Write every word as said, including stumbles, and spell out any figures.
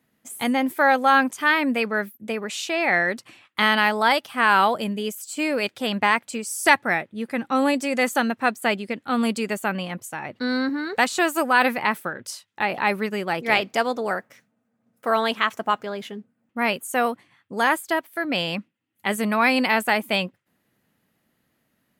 And then for a long time, they were they were shared. And I like how in these two, it came back to separate. You can only do this on the pub side. You can only do this on the imp side. Mm-hmm. That shows a lot of effort. I, I really like right, it. Right, double the work for only half the population. Right. So last up for me, as annoying as I think